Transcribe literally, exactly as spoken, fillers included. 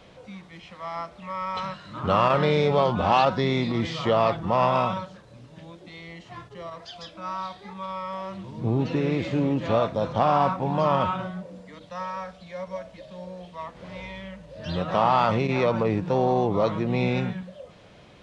नानेवं भाति विश्वात्मा भूतेषु च तथा पुमान् यथा हि अवहितो अग्नि